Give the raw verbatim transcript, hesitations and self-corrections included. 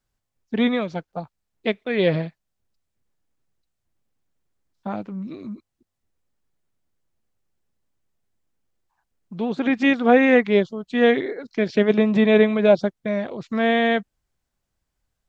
Free नहीं हो सकता। एक तो ये है। हाँ तो दूसरी चीज भाई एक ये सोचिए कि सिविल इंजीनियरिंग में जा सकते हैं उसमें।